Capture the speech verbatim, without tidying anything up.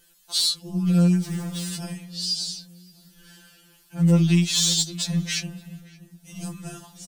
It's all over your face, and release the tension in your mouth.